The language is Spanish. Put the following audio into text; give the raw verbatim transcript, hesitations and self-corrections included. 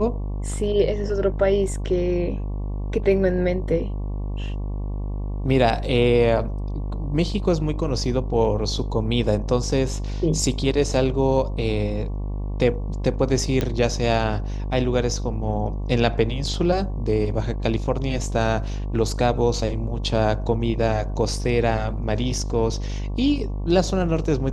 Sí, ese es otro país que, que tengo en mente. Mira, eh, México es muy conocido por su comida, entonces Sí. si quieres algo, eh, te, te puedes ir, ya sea, hay lugares como en la península de Baja California, está Los Cabos, hay mucha comida costera, mariscos, y la zona norte es muy